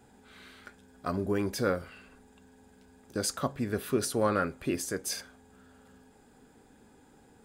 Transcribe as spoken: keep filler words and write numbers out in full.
I'm going to just copy the first one and paste it